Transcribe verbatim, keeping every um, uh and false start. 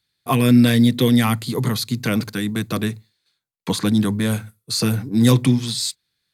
ale není to nějaký obrovský trend, který by tady v poslední době se měl tu